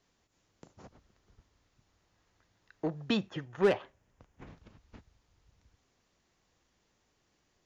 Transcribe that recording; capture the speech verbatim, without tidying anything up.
убить в